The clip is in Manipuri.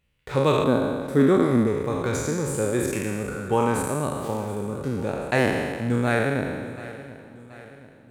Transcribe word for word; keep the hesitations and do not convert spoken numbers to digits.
ꯊꯕꯛꯇ ꯊꯣꯏꯗꯣꯛ ꯍꯦꯟꯗꯣꯛꯄ ꯀꯁꯇꯃꯔ ꯁꯔꯚꯤꯁꯀꯤꯗꯃꯛ ꯕꯣꯅꯁ ꯑꯃ ꯐꯪꯂꯕ ꯃꯇꯨꯡꯗ ꯑꯩ ꯅꯨꯡꯉꯥꯏꯕꯅ